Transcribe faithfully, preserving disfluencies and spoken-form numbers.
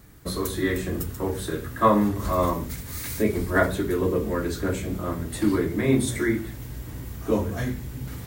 Association folks have come, um, thinking perhaps there'd be a little bit more discussion on the two-way Main Street. Go ahead. I,